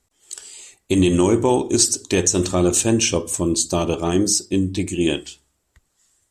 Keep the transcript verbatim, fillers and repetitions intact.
In den Neubau ist der zentrale Fanshop von Stade Reims integriert.